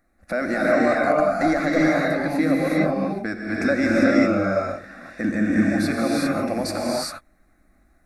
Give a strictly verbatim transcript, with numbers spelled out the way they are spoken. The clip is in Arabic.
فاهم يعني؟ هو اي حاجه بتحط فيها بره بت- بتلاقي تلاقي ال- ال- ال- الموسيقى ممكن تتماسك